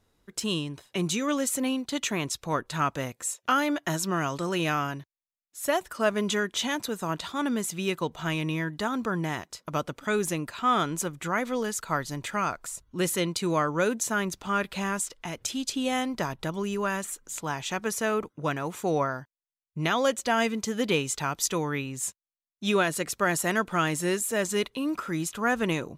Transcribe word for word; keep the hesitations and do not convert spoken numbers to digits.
fourteenth, and you are listening to Transport Topics. I'm Esmeralda Leon. Seth Clevenger chats with autonomous vehicle pioneer Don Burnett about the pros and cons of driverless cars and trucks. Listen to our Road Signs podcast at ttn.ws slash episode 104. Now let's dive into the day's top stories. U S Xpress Enterprises says it increased revenue.